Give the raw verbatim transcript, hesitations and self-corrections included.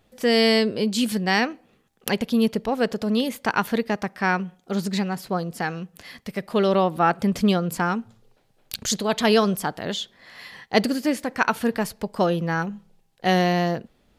dziwne i takie nietypowe, to to nie jest ta Afryka taka rozgrzana słońcem, taka kolorowa, tętniąca, przytłaczająca też, tylko to jest taka Afryka spokojna,